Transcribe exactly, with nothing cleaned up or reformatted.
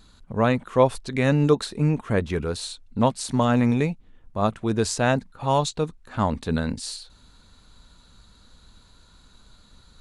Rycroft again looks incredulous, not smilingly, but with a sad cast of countenance.